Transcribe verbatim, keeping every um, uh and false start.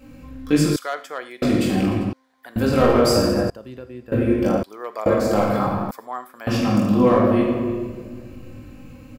Please subscribe to our YouTube channel and visit our website at w w w dot blue robotics dot com for more information on the Blue R O V.